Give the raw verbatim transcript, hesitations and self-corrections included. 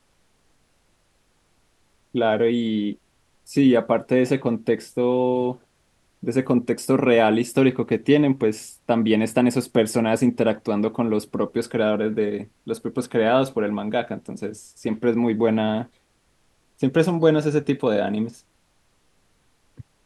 Claro, y sí, aparte de ese contexto, de ese contexto real histórico que tienen, pues también están esos personajes interactuando con los propios creadores de, los propios creados por el mangaka. Entonces, siempre es muy buena, siempre son buenos ese tipo de animes.